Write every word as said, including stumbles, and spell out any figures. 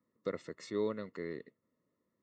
perfección, aunque